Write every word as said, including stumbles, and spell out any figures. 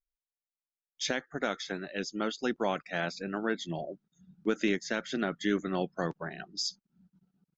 Czech production is mostly broadcast in original, with the exception of juvenile programs.